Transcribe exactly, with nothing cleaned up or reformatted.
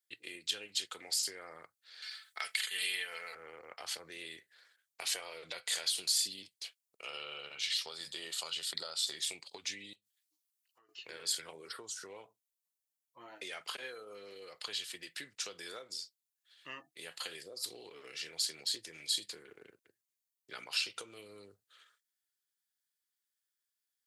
et et direct j'ai commencé à à créer, heu, à faire des à faire, heu, de la création de sites, heu, j'ai choisi des enfin j'ai fait de la sélection de produits, heu, OK. ce genre de choses, tu vois? Ouais. Et après, heu, après j'ai fait des pubs, tu vois, des ads Mmh. et après les ads, gros, heu, j'ai lancé mon site et mon site, heu, il a marché comme, heu